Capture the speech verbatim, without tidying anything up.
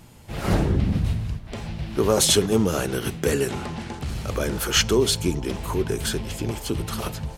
Du warst schon immer eine Rebellin, aber einen Verstoß gegen den Kodex hätte ich dir nicht zugetraut.